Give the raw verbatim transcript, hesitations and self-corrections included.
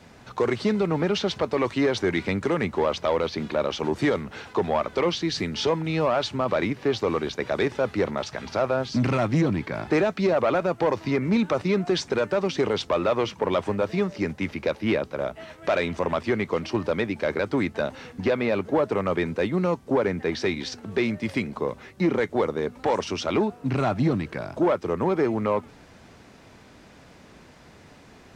corrigiendo numerosas patologías de origen crónico hasta ahora sin clara solución, como artrosis, insomnio, asma, varices, dolores de cabeza, piernas cansadas. Radiónica. Terapia avalada por cien mil pacientes tratados y respaldados por la Fundación Científica Ciatra. Para información y consulta médica gratuita, llame al cuatro noventa y uno, cuarenta y seis, veinticinco. Y recuerde, por su salud, Radiónica. cuatro nueve uno